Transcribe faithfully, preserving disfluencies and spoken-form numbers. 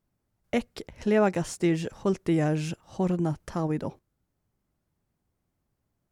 Ec hlevagastij holtiaj horna tawido.